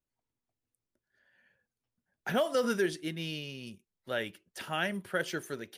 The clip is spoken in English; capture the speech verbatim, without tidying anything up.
I don't know that there's any like time pressure for the